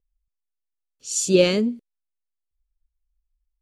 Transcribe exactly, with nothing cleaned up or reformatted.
咸